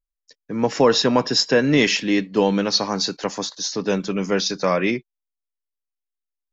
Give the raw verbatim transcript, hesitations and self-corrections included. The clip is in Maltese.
Imma forsi ma tistenniex li jiddomina saħansitra fost l-istudenti universitarji.